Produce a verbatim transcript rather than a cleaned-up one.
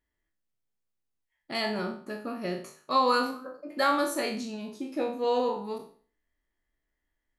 É, não, tá correto. Ou eu vou ter que dar uma saidinha aqui que eu vou, vou